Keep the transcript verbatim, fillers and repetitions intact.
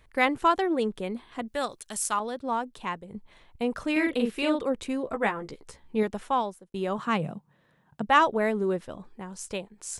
Grandfather Lincoln had built a solid log cabin and cleared a field or two around it near the falls of the Ohio, about where Louisville now stands.